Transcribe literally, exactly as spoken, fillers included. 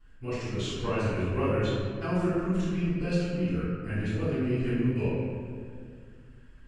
Much to the surprise of his brothers, Alfred proved to be the best reader, and his mother gave him the book.